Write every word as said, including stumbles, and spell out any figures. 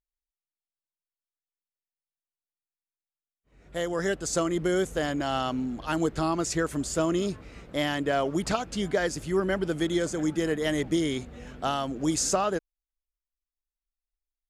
Hey, we're here at the Sony booth, and um, I'm with Thomas here from Sony, and uh, we talked to you guys. If you remember the videos that we did at N A B, um, we saw that